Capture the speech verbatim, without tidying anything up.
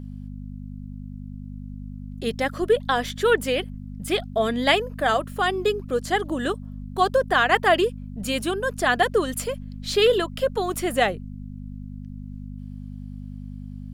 এটা খুবই আশ্চর্যের যে অনলাইন ক্রাউডফান্ডিং প্রচারগুলো কত তাড়াতাড়ি যে জন্য চাঁদা তুলছে সেই লক্ষ্যে পৌঁছে যায়।